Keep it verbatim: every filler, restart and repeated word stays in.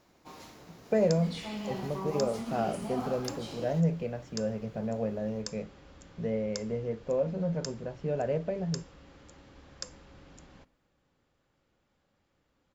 Pero eso me ocurrió, o sea, dentro de mi cultura desde que nació, desde que está mi abuela, desde que, de, desde todo eso, nuestra cultura ha sido la arepa y las...